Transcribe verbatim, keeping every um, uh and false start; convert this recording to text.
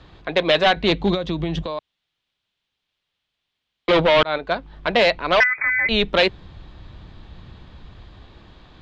అంటే మెజారిటీ ఎక్కువగా చూపించుకోవాలి పోవడానిక అంటే అనవసరమైన ఈ ప్రయత్నం